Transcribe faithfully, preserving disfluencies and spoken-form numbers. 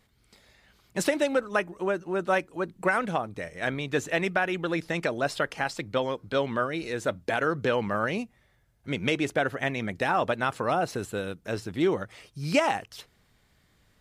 And same thing with like with, with like with Groundhog Day. I mean, does anybody really think a less sarcastic Bill, Bill Murray is a better Bill Murray? I mean, maybe it's better for Andie MacDowell, but not for us as the as the viewer. Yet,